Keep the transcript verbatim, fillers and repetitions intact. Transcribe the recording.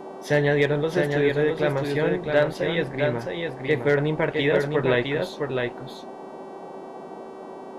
Se añadieron los se estudios de declamación, de danza y esgrima, y esgrima que fueron impartidas, que fueron impartidas por, laicos. por laicos.